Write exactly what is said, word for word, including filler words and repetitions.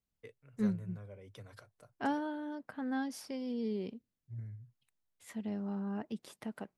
て、残念うん。ながら行けなかったっていう。ああ、悲しい。うん。それは行きたかっ